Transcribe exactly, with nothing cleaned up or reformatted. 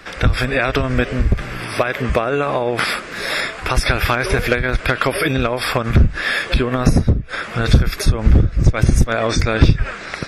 Daraufhin Erdoğan mit einem weiten Ball auf Pascal Feis, der vielleicht per Kopf in den Lauf von Jonas, und er trifft zum zwei zu zwei Ausgleich.